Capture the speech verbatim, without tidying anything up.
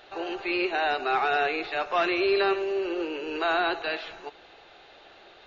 لكم فيها معايش قليلا ما تشكرون.